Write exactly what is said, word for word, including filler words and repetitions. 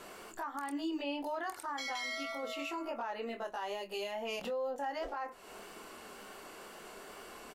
कहानी में गोरख खानदान की कोशिशों के बारे में बताया गया है जो सारे बात